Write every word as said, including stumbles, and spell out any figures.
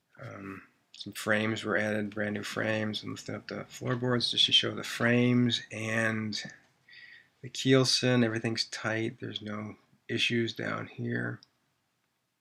Um, some frames were added, brand new frames. I'm lifting up the floorboards just to show the frames and the Keelson. Everything's tight. There's no issues down here.